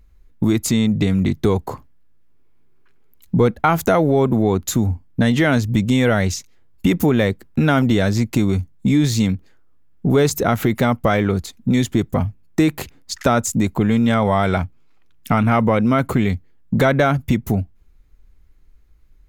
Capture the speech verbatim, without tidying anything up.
wetin dem dey talk. But after World War Two, Nigerians begin rise. People like Nnamdi Azikiwe use him West African Pilot newspaper take start the colonial wahala, and Herbert Macaulay gather people